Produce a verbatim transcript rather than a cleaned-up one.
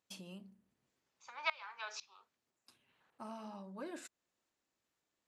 琴。什么叫羊角琴？哦，我也说